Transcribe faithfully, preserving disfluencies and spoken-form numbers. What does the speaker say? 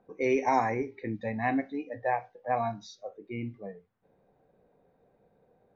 A I can dynamically adapt the balance of the gameplay.